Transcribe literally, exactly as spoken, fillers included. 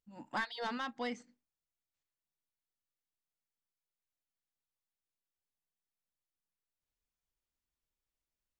A mi mamá, pues.